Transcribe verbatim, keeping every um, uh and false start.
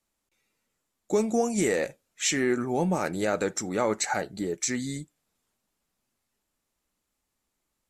观光业是罗马尼亚的主要产业之一。